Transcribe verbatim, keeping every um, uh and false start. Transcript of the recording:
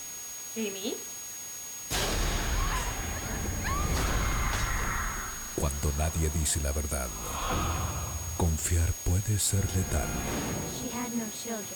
Amy. Cuando nadie dice la verdad, confiar puede ser letal. She had no children.